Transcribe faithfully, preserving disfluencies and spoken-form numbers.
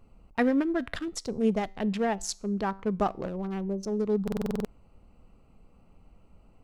I remembered constantly that address from Doctor Butler when I was a little boy.